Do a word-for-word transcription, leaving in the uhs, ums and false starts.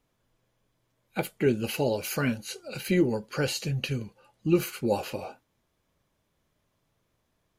After the fall of France, a few were pressed into Luftwaffe.